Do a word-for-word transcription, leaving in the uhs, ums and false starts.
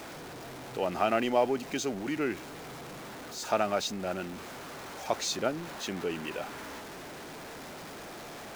또한 하나님 아버지께서 우리를 사랑하신다는 확실한 증거입니다.